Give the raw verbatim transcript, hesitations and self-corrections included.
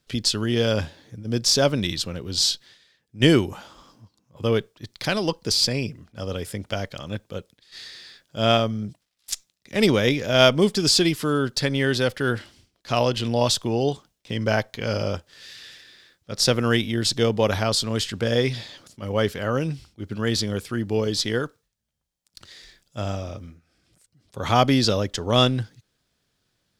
pizzeria in the mid seventies when it was new, although it, it kind of looked the same now that I think back on it. But um, anyway, uh, moved to the city for ten years after college and law school. Came back uh, about seven or eight years ago, bought a house in Oyster Bay with my wife, Erin. We've been raising our three boys here. Um, for hobbies, I like to run.